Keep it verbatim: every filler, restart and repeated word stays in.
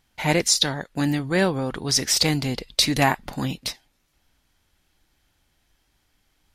had its start when the railroad was extended to that point.